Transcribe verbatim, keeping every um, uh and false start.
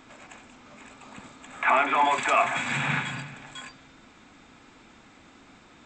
Time's almost up.